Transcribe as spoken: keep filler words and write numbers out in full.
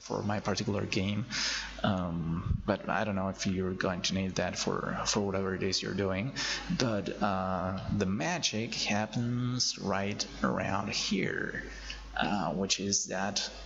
for my particular game. Um, but I don't know if you're going to need that for for whatever it is you're doing. But uh, the magic happens right around here, uh, which is that